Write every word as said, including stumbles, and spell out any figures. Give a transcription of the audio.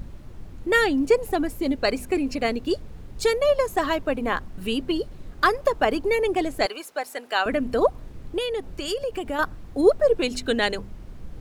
నా ఇంజిన్ సమస్యను పరిష్కరించడానికి చెన్నైలో సహాయపడిన వీపీ అంత పరిజ్ఞానం గల సర్వీస్ పర్సన్ కావడంతో నేను తేలికగా ఊపిరి పీల్చుకున్నాను.